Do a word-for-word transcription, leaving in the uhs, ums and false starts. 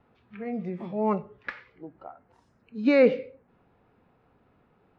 Bring the phone. Look at. Yay.